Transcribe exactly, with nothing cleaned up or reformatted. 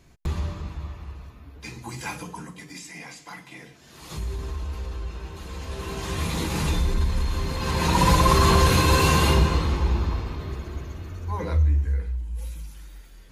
Ten cuidado con lo que deseas, Parker. Hola, Peter.